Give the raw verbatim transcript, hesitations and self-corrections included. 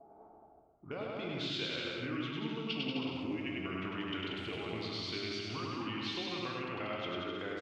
That being said, there is movement toward avoiding mercury dental fillings since mercury is thought an environmental hazard